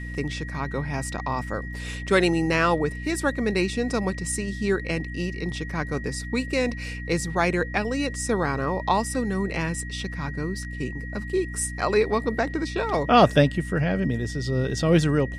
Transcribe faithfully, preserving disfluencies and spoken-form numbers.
things Chicago has to offer. Joining me now with his recommendations on what to see, hear, and eat in Chicago this weekend is writer Elliot Serrano, also known as Chicago's King of Geeks. Elliot, welcome back to the show. Oh, thank you for having me. This is a, it's always a real